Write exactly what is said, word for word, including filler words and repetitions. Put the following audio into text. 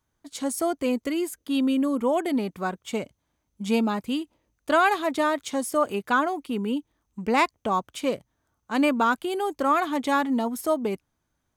છસો તેત્રીસ કિમીનું road network છે, જેમાંથી ત્રણ હજાર છસો એકાણું કિમી બ્લેક ટોપ છે અને બાકીનું ત્રણ હજાર નવસો બે.